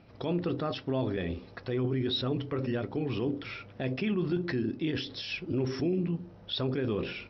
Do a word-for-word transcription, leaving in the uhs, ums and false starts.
Como tratados por alguém que tem a obrigação de partilhar com os outros aquilo de que estes, no fundo, são credores.